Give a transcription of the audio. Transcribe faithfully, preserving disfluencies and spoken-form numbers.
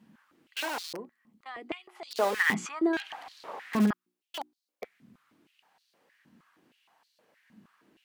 的单词有哪些呢？我们